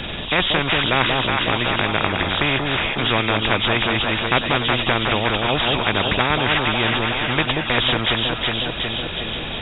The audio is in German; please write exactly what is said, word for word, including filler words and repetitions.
Essen flach und zwar nicht an der Amazee, sondern tatsächlich hat man sich dann dort auf so einer Plane stehend mit Essen